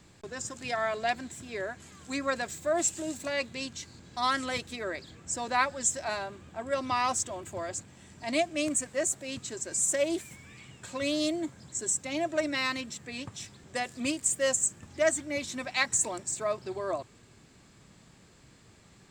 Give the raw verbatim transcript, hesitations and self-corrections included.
This will be our eleventh year. We were the first Blue Flag beach on Lake Erie, so that was um, a real milestone for us. And it means that this beach is a safe, clean, sustainably managed beach that meets this designation of excellence throughout the world.